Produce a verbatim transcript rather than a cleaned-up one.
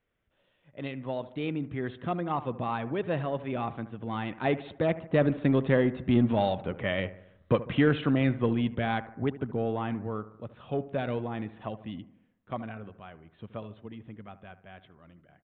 And it involves Dameon Pierce coming off a bye with a healthy offensive line. I expect Devin Singletary to be involved, okay? But Pierce remains the lead back with the goal line work. Let's hope that O-line is healthy coming out of the bye week. So, fellas, what do you think about that batch at running back?